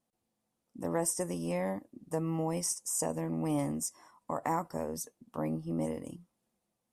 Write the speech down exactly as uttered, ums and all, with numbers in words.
The rest of the year, the moist southern winds, or alcos, bring humidity.